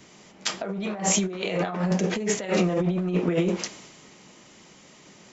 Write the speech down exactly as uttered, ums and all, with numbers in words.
a really messy way and I'll have to place them in a really neat way